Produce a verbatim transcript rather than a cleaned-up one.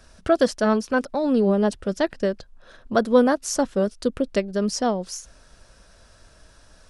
Protestants not only were not protected, but were not suffered to protect themselves.